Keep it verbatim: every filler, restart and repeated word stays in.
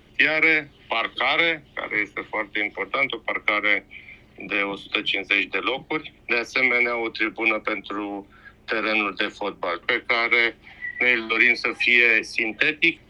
Iar parcare, care este foarte important, o parcare de o sută cincizeci de locuri, de asemenea o tribună pentru terenul de fotbal, pe care ne dorim să fie sintetic,